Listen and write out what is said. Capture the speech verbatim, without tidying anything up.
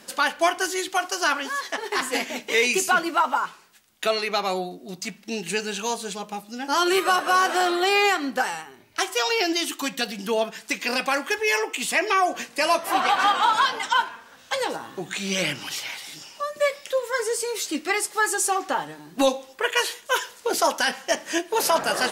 Para as portas e as portas abrem-se. Ah, é. É isso. Tipo Alibaba. Aquele Alibaba, o, o tipo que nos vê das rosas lá para a federal. Alibaba da lenda. Ai, tem lendas, coitadinho do homem. Tem que rapar o cabelo, que isso é mau. Até logo que... Oh, oh, oh, oh, olha lá. O que é, mulher? Onde é que tu vais assim vestido? Parece que vais assaltar. Vou, por acaso, vou assaltar. Vou assaltar, sabes